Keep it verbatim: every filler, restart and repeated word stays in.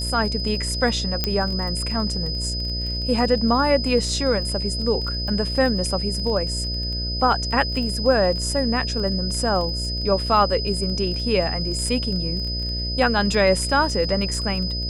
sight of the expression of the young man's countenance. He had admired the assurance of his look and the firmness of his voice, but at these words, so natural in themselves, "Your father is indeed here and is seeking you," young Andreas started and exclaimed,